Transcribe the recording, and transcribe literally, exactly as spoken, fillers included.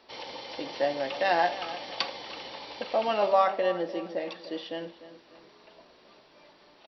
zigzag like that. If I want to lock it in a zigzag position,